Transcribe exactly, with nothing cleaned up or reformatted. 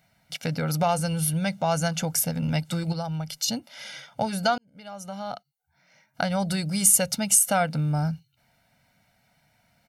ediyoruz. Bazen üzülmek, bazen çok sevinmek, duygulanmak için. O yüzden biraz daha hani o duyguyu hissetmek isterdim ben.